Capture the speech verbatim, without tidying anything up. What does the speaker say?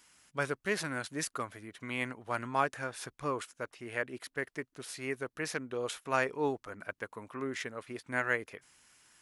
By the prisoner's discomfited mien, one might have supposed that he had expected to see the prison doors fly open at the conclusion of his narrative.